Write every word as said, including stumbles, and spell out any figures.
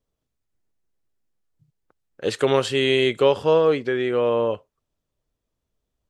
Es como si cojo y te digo,